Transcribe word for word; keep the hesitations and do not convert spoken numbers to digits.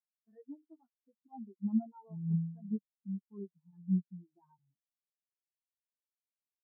Prezentovat všechno by znamenalo obsadit několik hradních mezárů.